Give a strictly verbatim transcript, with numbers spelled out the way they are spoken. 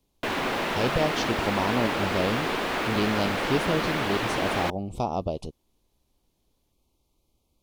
Heiberg schrieb Romane und Novellen, in denen seine vielfältigen Lebenserfahrungen verarbeitet